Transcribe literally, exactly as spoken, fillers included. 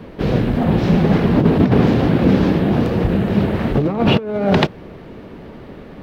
Наше